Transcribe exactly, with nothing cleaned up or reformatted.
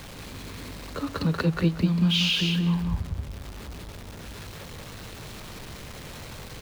Как накопить на машину?